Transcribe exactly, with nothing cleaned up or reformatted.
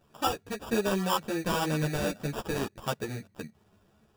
Hot pictures and walking down in American Spirit Hot Instant.